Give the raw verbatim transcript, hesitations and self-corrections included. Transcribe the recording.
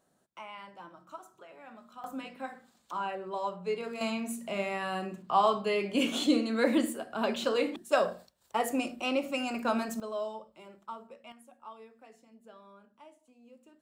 And I'm a cosplayer, I'm a cosmaker. I love video games and all the geek universe actually. So ask me anything in the comments below and I'll answer all your questions on S G YouTube.